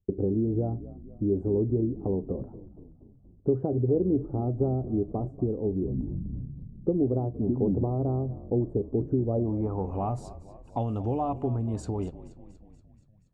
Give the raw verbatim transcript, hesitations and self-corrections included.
prelieza, je zlodej a lotor. Kto však dvermi vchádza, je pastier oviec. Tomu vrátnik otvára, ovce počúvajú jeho hlas a on volá po mene svoje.